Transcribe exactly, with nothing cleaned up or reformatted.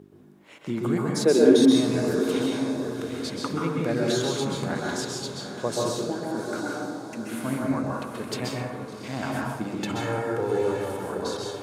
The agreement set a new standard for capabilities, including better sourcing practices, plus support for a framework to protect half the entire boreal forest.